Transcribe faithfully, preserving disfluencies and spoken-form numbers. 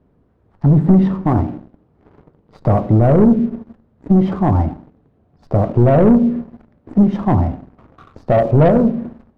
and we finish high. Start low, finish high. Start low, finish high. Start low,